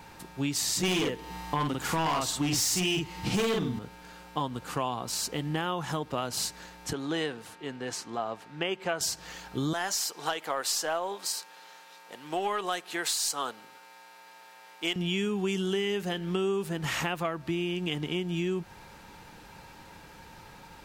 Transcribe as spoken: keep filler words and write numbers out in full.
We see it on the cross. We see Him on the cross. And now help us to live in this love. Make us less like ourselves and more like your Son. In you we live and move and have our being, and in you